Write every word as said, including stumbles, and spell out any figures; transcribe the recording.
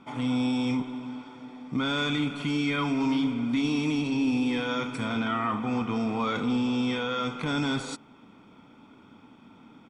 الرحيم مالك يوم الدين إياك نعبد وإياك نستعين